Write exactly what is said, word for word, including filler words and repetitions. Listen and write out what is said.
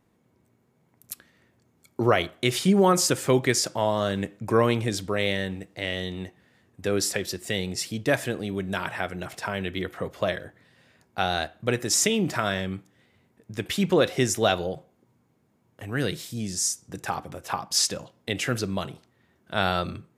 Right. If he wants to focus on growing his brand and those types of things, he definitely would not have enough time to be a pro player. Uh, but at the same time, the people at his level, and really he's the top of the top still in terms of money. Um,